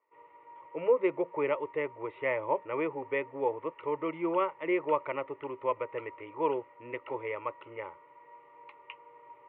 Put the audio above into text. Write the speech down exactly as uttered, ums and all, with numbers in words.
Umuthi ngukwira utenguo cia heho na wihumbe nguo huthu tondu riua rigwakana tuturu twambate miti iguru ni kuhea makinya.